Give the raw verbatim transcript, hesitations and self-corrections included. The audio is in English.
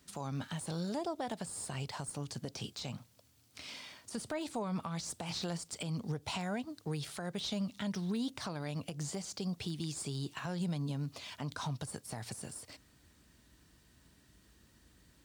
Form as a little bit of a side hustle to the teaching. So Sprayform are specialists in repairing, refurbishing and recolouring existing P V C, aluminium and composite surfaces.